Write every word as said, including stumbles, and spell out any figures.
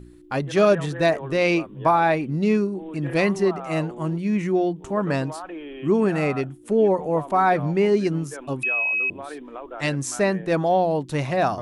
I judge that they, by new, invented, and unusual torments, ruinated four or five millions of and sent them all to hell.